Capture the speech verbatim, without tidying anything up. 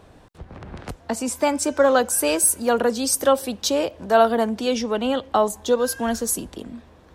Assistència per a l'accés i el registre al fitxer de la garantia juvenil als joves que ho necessitin.